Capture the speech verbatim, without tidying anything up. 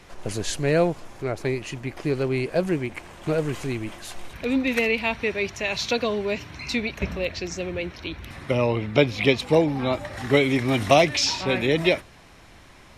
There's a smell, and I think it should be cleared away every week, not every three weeks. I wouldn't be very happy about it. I struggle with two weekly collections, never mind three. Well, if bins get full, you've got to leave them in bags Aye. At the end of it.